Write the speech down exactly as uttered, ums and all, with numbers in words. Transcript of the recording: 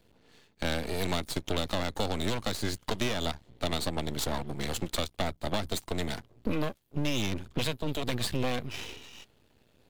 ilman, että sitten tulee kauhean kohu, niin julkaisisitko vielä tämän saman nimisen albumin, jos nyt saisit päättää, vaihtaisitko nimeä? No niin, kyllä se tuntuu jotenkin silleen